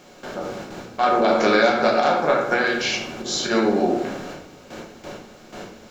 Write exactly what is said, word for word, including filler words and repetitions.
para o atleta através do seu